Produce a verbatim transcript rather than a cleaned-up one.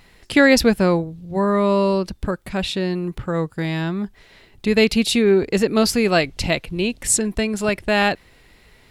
Curious, with a world percussion program, do they teach you, is it mostly like techniques and things like that?